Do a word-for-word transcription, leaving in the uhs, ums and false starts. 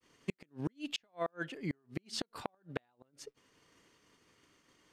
You can recharge your Visa card balance